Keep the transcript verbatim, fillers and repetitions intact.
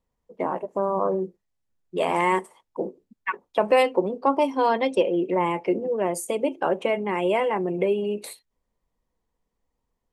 Trời đất ơi. Dạ, cũng trong cái cũng có cái hên đó chị, là kiểu như là xe buýt ở trên này á là mình đi